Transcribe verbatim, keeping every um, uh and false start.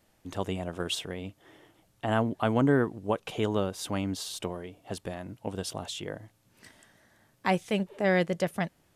until the anniversary. And I, I wonder what Kayla Swaim's story has been over this last year. I think there are the different